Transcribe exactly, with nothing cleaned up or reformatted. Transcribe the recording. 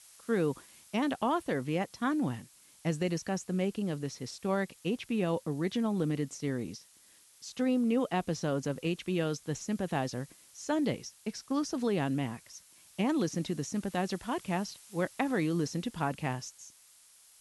crew, and author Viet Thanh Nguyen as they discuss the making of this historic H B O original limited series. Stream new episodes of H B O's The Sympathizer Sundays exclusively on Max, and listen to the Sympathizer podcast wherever you listen to podcasts.